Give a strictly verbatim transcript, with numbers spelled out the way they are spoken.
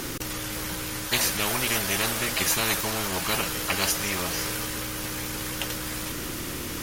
Es la única integrante que sabe cómo invocar a las divas.